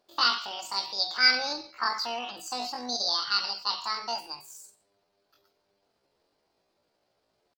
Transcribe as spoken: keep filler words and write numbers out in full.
Factors like the economy, culture, and social media have an effect on business.